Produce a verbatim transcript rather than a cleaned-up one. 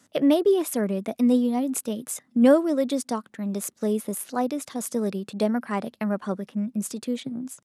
It may be asserted that in the United States, no religious doctrine displays the slightest hostility to democratic and republican institutions.